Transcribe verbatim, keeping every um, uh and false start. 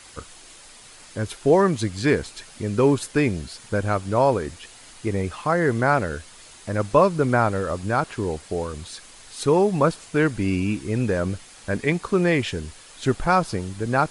As forms exist in those things that have knowledge in a higher manner and above the manner of natural forms, so must there be in them an inclination surpassing the natural